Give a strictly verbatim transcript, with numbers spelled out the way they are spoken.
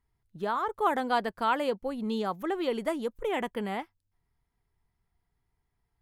யாருக்கும் அடங்காத காளைய போய் நீ அவ்வளவு எளிதா எப்படி அடக்குன?